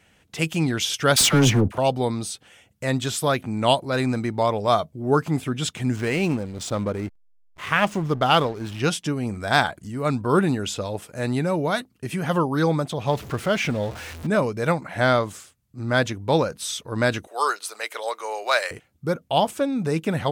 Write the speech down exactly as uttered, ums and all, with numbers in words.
taking your stressors, your problems, and just like not letting them be bottled up, working through just conveying them to somebody. Half of the battle is just doing that. You unburden yourself. And you know what? If you have a real mental health professional, no, they don't have magic bullets or magic words that make it all go away. But often they can help